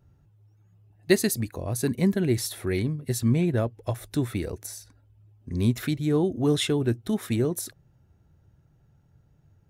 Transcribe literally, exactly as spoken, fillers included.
This is because an interlaced frame is made up of two fields. Neat Video will show the two fields